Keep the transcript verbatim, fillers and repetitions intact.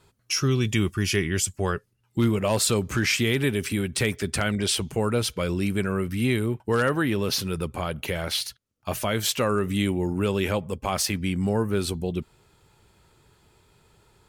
Truly do appreciate your support. We would also appreciate it if you would take the time to support us by leaving a review wherever you listen to the podcast. A five-star review will really help the posse be more visible to